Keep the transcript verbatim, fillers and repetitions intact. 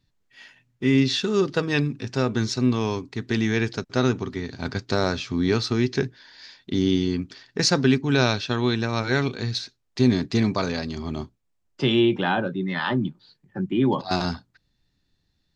Y yo también estaba pensando qué peli ver esta tarde porque acá está lluvioso, ¿viste? Y esa película, Sharkboy Lava Girl, es, tiene, tiene un par de años, ¿o no? Sí, claro, tiene años, es antigua. Ah,